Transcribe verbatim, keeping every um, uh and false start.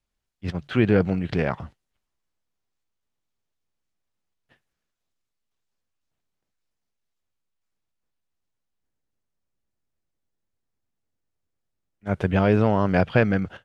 Ils ont tous les deux la bombe nucléaire. Ah, t'as bien raison, hein, mais après, même